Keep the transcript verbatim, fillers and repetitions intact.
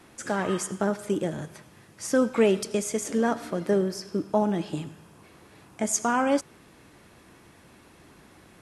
The sky is above the earth. So great is his love for those who honor him. As far as